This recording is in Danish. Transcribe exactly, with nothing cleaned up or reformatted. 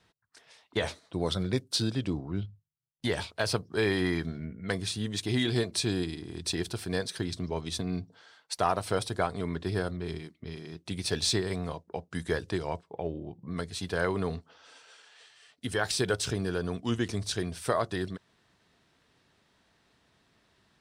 Ja. Du var sådan lidt tidligt ude. Ja, altså øh, man kan sige, at vi skal helt hen til, til efter finanskrisen, hvor vi sådan starter første gang jo med det her med, med digitalisering og, og bygge alt det op. Og man kan sige, der er jo nogle iværksættertrin eller nogle udviklingstrin før det.